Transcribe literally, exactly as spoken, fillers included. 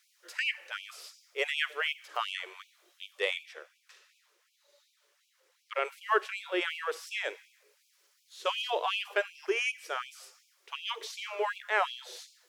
protect us in every time of danger. But unfortunately, our sin so often leads us to look somewhere else